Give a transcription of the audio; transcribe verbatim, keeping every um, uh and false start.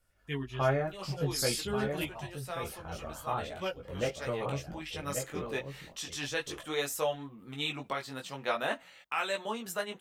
They were just nie oszukujmy się, w utrudnieniu seansu możemy znaleźć jakieś podwyższenia, jakieś pójścia na skróty, czy, czy rzeczy, które są mniej lub bardziej naciągane, ale moim zdaniem